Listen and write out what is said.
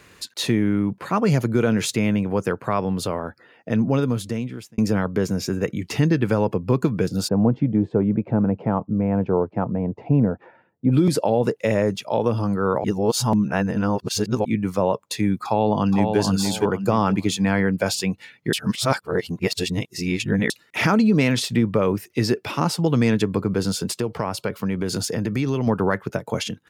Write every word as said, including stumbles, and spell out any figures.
to probably have a good understanding of what their problems are. And one of the most dangerous things in our business is that you tend to develop a book of business. And once you do so, you become an account manager or account maintainer. You lose all the edge, all the hunger, all the some, and then you develop to call on new call business is sort of gone because now you're investing your software. How do you manage to do both? Is it possible to manage a book of business and still prospect for new business? And to be a little more direct with that question,